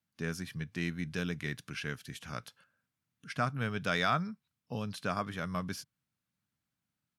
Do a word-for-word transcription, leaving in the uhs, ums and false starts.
der sich mit Devi Delegate beschäftigt hat. Starten wir mit Diane und da habe ich einmal ein bisschen